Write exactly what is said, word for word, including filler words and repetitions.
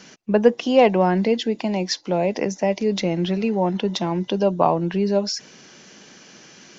But the key advantage we can exploit is that you generally want to jump to the boundaries of safety.